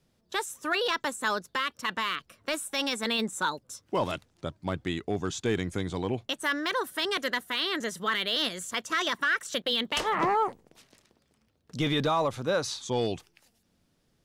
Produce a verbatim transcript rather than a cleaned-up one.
Just three episodes back to back. This thing is an insult. Well, that, that might be overstating things a little. It's a middle finger to the fans is what it is. I tell you, Fox should be in bed. Give you a dollar for this. Sold.